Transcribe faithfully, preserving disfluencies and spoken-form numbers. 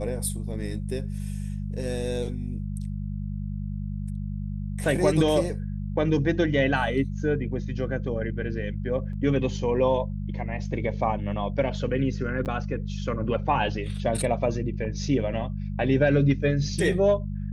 assolutamente. Ehm, Sai, credo quando, che quando vedo gli highlights di questi giocatori, per esempio, io vedo solo i canestri che fanno, no? Però so benissimo nel basket ci sono due fasi, c'è anche la fase difensiva, no? A livello sì, difensivo